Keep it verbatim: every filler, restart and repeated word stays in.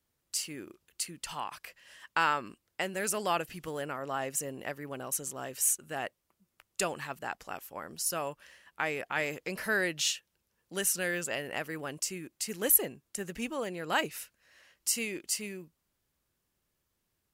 to to talk. Um, and there's a lot of people in our lives and everyone else's lives that don't have that platform. So I I encourage listeners and everyone to to listen to the people in your life, to to